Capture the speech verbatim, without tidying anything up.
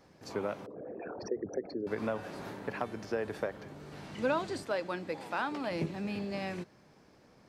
For that, I was taking pictures of it now. It had the desired effect. We're all just like one big family. I mean, um,